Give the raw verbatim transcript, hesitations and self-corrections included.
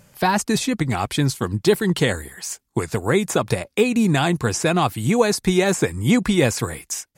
Fastest shipping options from different carriers, with rates up to eighty-nine percent off U S P S and U P S rates.